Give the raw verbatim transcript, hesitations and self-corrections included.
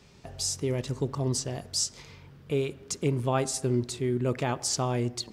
theoretical concepts, it invites them to look outside